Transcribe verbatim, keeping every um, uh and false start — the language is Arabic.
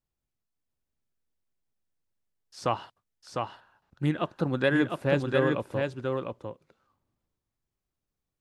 صح صح. مين اكتر مين مدرب اكتر فاز بدوري مدرب الابطال؟ فاز بدوري الابطال؟